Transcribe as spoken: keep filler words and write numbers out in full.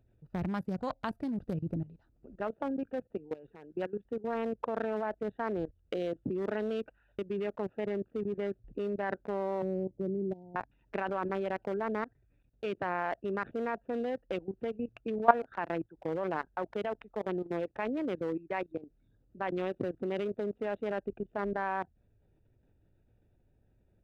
farmaziako azken urte egiten ari da. Gauza hondik ez zigu esan, bialuziguen korreo bat esanez, e, ziurrenik bideokonferentzi bidez indarko genila grado amaierako lana, eta imaginatzen dut egutegik igual jarraituko dola. Aukera aukiko genuen ekainen edo iraien. Baina ez, ez nire intentzio hasieratik izan da